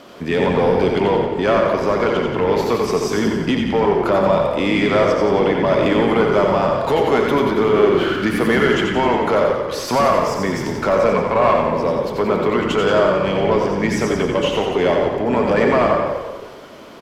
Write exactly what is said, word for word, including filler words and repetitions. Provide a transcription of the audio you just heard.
gdje je onda ovdje bilo jako zagađen prostor sa svim i porukama, i razgovorima, i uvredama. Koliko je tu uh, difamirajućih poruka u stvarnom smislu, kazneno pravno, za gospodina Turudića ja ne ulazim, nisam vidio baš toliko jako puno, da ima